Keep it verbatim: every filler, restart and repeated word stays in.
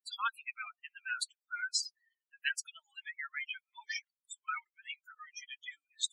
talking about in the master class, that that's going to limit your range of motion. So what I would really encourage you to do is to